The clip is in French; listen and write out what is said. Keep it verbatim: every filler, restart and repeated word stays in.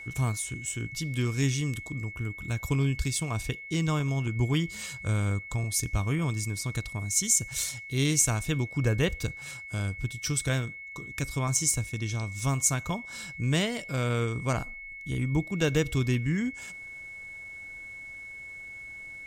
enfin ce, ce type de régime, donc le, la chrononutrition a fait énormément de bruit euh, quand c'est paru en dix-neuf cent quatre-vingt-six et ça a fait beaucoup d'adeptes. Euh, petite chose quand même, quatre-vingt-six ça fait déjà vingt-cinq ans, mais euh, voilà, il y a eu beaucoup d'adeptes au début.